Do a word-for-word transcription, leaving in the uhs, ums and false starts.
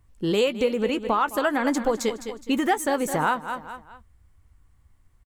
Late delivery, பார்சலும் நனைஞ்சு போச்சு. இதுதான் சர்வீஸா?